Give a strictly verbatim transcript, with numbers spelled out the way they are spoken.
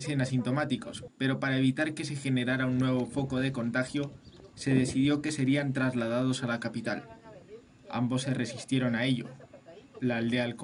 asintomáticos, pero para evitar que se generara un nuevo foco de contagio, se decidió que serían trasladados a la capital. Ambos se resistieron a ello. La aldea